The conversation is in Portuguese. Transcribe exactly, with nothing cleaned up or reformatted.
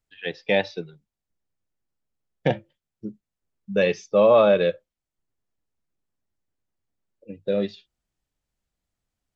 Você já esquece do- da história. Então, isso,